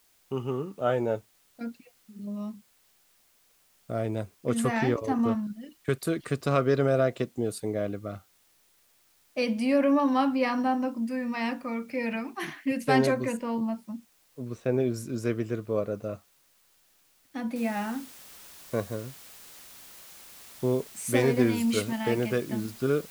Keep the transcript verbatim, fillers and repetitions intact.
Hı hı, aynen. Okey. O zaman. Aynen. O çok iyi Güzel, oldu. tamamdır. Kötü kötü haberi merak etmiyorsun galiba. Ediyorum ama bir yandan da duymaya korkuyorum. Lütfen Seni çok bu kötü olmasın. bu seni üz- üzebilir bu arada. Hadi ya. Hı hı. Bu beni de Söyle neymiş üzdü. merak Beni de ettim. üzdü.